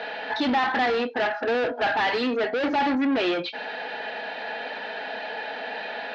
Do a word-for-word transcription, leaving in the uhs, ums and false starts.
que dá para ir para Paris é duas horas e meia.